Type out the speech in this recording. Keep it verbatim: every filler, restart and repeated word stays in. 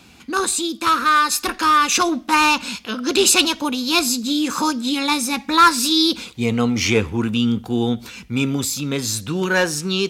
Nosí, tahá, strká, šoupe, když se někudy jezdí, chodí, leze, plazí. Jenomže, Hurvínku, my musíme zdůraznit,